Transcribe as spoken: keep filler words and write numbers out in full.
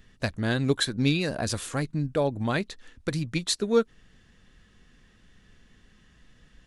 That man looks at me as a frightened dog might, but he beats the work.